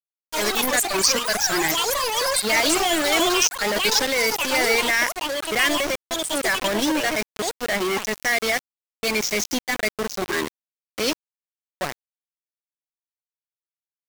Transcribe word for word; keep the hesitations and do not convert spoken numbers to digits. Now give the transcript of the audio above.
que brinda con su personal. Y ahí volvemos a lo que yo le decía de las grandes estructuras o lindas estructuras innecesarias que necesitan recursos humanos.